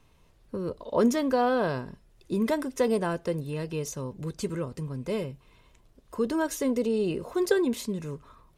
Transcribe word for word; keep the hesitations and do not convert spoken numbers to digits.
그 언젠가 인간극장에 나왔던 이야기에서 모티브를 얻은 건데 고등학생들이 혼전 임신으로